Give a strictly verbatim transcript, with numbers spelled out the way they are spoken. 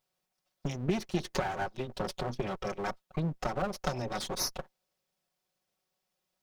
Il Birkirkara ha vinto il trofeo per la quinta volta nella sua storia.